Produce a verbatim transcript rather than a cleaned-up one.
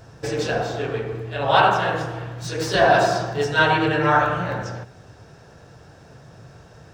success, do we? And a lot of times, success is not even in our hands.